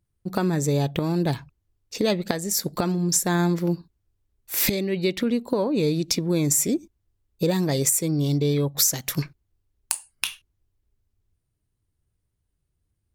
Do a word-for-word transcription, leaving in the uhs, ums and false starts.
Mukama ze yatonda kirabika zisukka mu musanvu. Ffeno gye tuliko yeeyitibwa ensi era nga ye sseŋŋendo ey'okusatu.